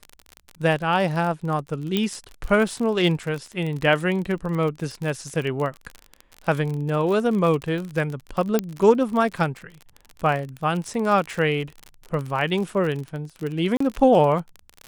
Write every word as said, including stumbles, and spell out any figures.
that I have not the least personal interest in endeavoring to promote this necessary work, having no other motive than the public good of my country, by advancing our trade, providing for infants, relieving the poor,